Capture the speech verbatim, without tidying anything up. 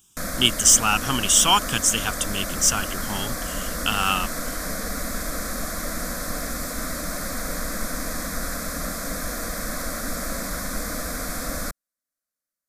underneath the slab, how many saw cuts they have to make inside your home. Uh,